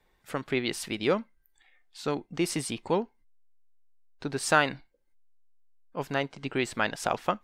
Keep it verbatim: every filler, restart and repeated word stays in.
from previous video. So this is equal to the sine of ninety degrees minus alpha.